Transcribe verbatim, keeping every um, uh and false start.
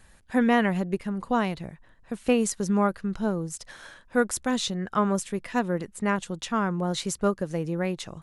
Her manner had become quieter, her face was more composed, her expression almost recovered its natural charm while she spoke of Lady Rachel.